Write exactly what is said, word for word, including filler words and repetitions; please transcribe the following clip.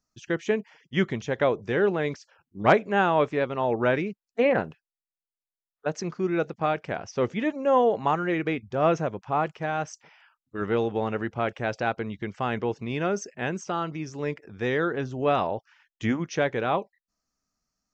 description. You can check out their links right now if you haven't already, and that's included at the podcast. So if you didn't know, Modern Day Debate does have a podcast. We're available on every podcast app, and you can find both Nina's and Sanvi's link there as well. Do check it out.